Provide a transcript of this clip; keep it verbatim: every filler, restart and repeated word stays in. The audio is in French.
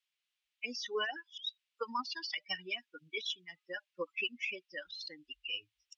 Ellsworth commença sa carrière comme dessinateur pour King Features Syndicate.